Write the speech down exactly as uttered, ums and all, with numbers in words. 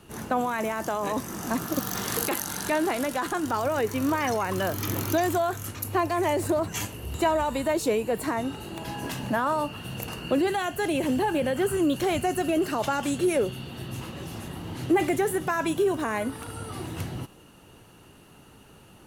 どうもありがとう。刚刚才那个汉堡肉已经卖完了，所以说他刚才说叫 Robbie 再选一个餐。然后我觉得这里很特别的，就是你可以在这边烤 B B Q， 那个就是 B B Q 盘。